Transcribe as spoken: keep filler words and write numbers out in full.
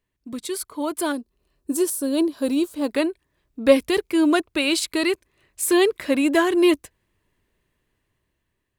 بہٕ چھس کھوژان ز سٲنۍ حریف ہیکن بہتر قیمت پیش کٔرتھ سٲنۍ خریدار نِتھ۔